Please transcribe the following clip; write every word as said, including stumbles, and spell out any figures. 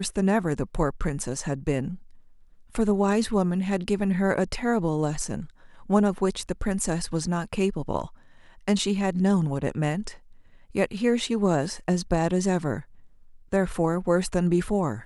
worse than ever the poor princess had been, for the wise woman had given her a terrible lesson, one of which the princess was not capable, and she had known what it meant. Yet here she was, as bad as ever, therefore worse than before.